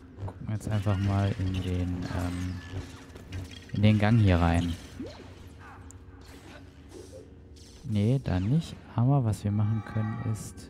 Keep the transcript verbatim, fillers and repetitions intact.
Gucken wir jetzt einfach mal in den, ähm, in den Gang hier rein. Nee, da nicht. Aber was wir machen können ist...